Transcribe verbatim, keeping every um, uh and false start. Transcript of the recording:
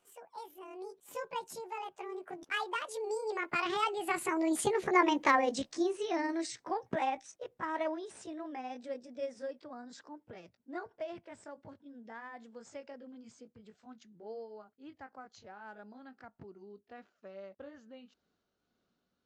Exame supletivo eletrônico. A idade mínima para a realização do ensino fundamental é de quinze anos completos e para o ensino médio é de dezoito anos completos. Não perca essa oportunidade, você que é do município de Fonte Boa, Itacoatiara, Manacapuru, Tefé, Presidente...